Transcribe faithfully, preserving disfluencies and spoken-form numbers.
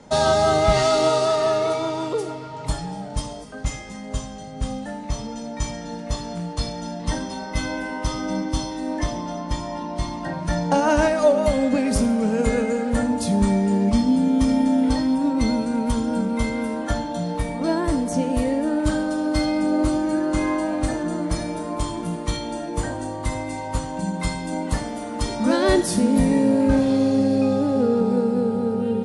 To you.